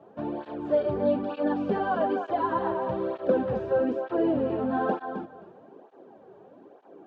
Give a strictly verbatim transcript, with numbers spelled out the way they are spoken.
Ценники на все висят, только совесть пыльна.